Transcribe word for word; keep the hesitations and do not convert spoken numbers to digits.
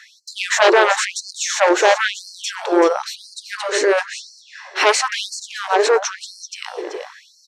摔断的手摔断挺多的，就是还是得还是要注意一点点。